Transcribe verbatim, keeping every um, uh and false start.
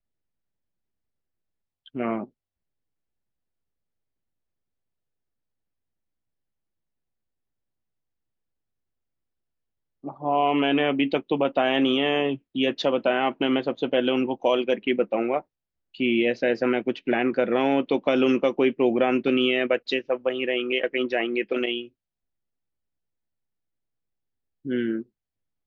हाँ। हाँ, मैंने अभी तक तो बताया नहीं है। ये अच्छा बताया आपने। मैं सबसे पहले उनको कॉल करके ही बताऊंगा कि ऐसा ऐसा मैं कुछ प्लान कर रहा हूँ, तो कल उनका कोई प्रोग्राम तो नहीं है, बच्चे सब वहीं रहेंगे या कहीं जाएंगे तो नहीं। हम्म।